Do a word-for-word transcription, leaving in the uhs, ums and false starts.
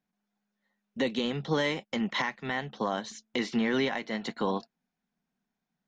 The gameplay in "Pac-Man Plus" is nearly identical.